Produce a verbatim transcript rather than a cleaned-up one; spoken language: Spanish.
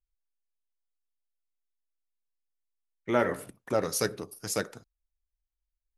Claro, claro, exacto, exacto.